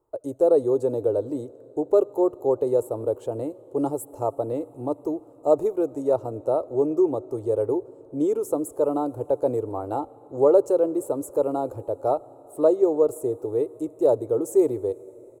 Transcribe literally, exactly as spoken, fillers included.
ಇತರ ಯೋಜನೆಗಳಲ್ಲಿ ಉಪರ್ಕೋಟ್ ಕೋಟೆಯ ಸಂರಕ್ಷಣೆ, ಪುನಃಸ್ಥಾಪನೆ ಮತ್ತು ಅಭಿವೃದ್ಧಿಯ ಹಂತ ಒಂದು ಮತ್ತು ಎರಡು, ನೀರು ಸಂಸ್ಕರಣಾ ಘಟಕ ನಿರ್ಮಾಣ, ಒಳಚರಂಡಿ ಸಂಸ್ಕರಣಾ ಘಟಕ, ಫ್ಲೈಓವರ್ ಸೇತುವೆ ಇತ್ಯಾದಿಗಳು ಸೇರಿವೆ.